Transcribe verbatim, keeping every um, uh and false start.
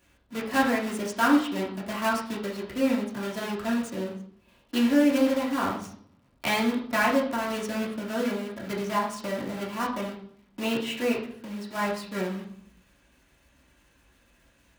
Recovering his astonishment at the housekeeper's appearance on his own premises, he hurried into the house, and, guided by his own foreboding of the disaster that had happened, made straight for his wife's room.